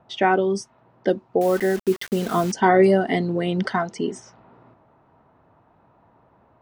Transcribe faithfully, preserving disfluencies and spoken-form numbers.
straddles the border between Ontario and Wayne counties.